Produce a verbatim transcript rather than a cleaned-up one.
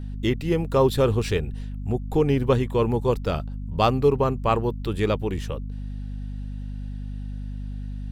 ATM Kawsar Hossain, মুখ্য নির্বাহী কর্মকর্তা, বান্দরবান পার্বত্য জেলা পরিষদ।